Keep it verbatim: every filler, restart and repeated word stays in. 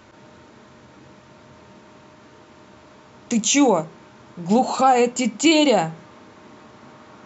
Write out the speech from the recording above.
ты че глухая тетеря